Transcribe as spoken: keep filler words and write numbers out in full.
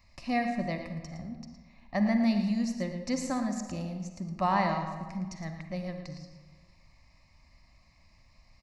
care for their contempt, and then they use their dishonest gains to buy off the contempt they have